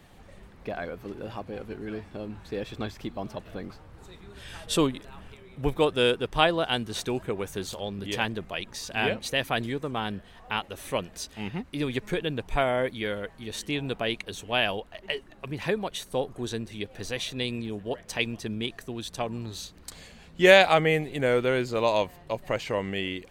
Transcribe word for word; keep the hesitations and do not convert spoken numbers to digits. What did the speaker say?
get out of the habit of it, really. Um, so yeah, it's just nice to keep on top of things. So we've got the, the pilot and the stoker with us on the yeah. tandem bikes. Um, yeah. Stefan, you're the man at the front. Mm-hmm. You know, you're putting in the power, you're you're steering the bike as well. I, I mean, how much thought goes into your positioning? You know, what time to make those turns? Yeah, I mean, you know, there is a lot of, of pressure on me